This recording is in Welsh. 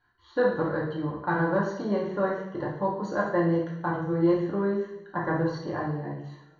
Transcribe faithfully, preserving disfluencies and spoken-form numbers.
Llyfr ydyw ar addysgu ieithoedd gyda ffocws arbennig ar ddwyieithrwydd ac addysgu ail iaith.